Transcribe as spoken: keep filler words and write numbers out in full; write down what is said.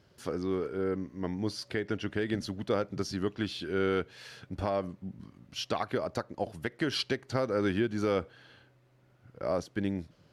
Also ähm, man muss Caitlin Chookagian zugutehalten, dass sie wirklich äh, ein paar starke Attacken auch weggesteckt hat. Also hier dieser ja, Spinning